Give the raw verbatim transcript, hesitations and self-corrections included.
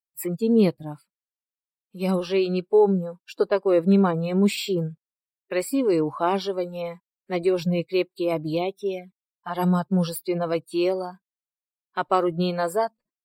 сантиметров. Я уже и не помню, что такое внимание мужчин. Красивые ухаживания, надежные крепкие объятия, аромат мужественного тела. А пару дней назад